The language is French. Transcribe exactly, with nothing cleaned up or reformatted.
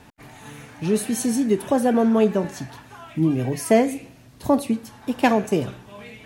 Je suis saisi de trois amendements identiques, numéros seize, trente-huit et quarante et un.